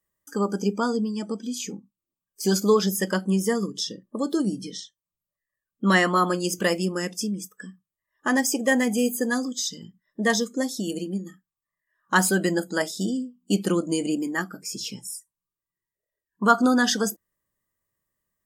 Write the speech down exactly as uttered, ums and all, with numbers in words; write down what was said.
потрепала меня по плечу. Все сложится как нельзя лучше, вот увидишь. Моя мама неисправимая оптимистка. Она всегда надеется на лучшее, даже в плохие времена. Особенно в плохие и трудные времена, как сейчас. В окно нашего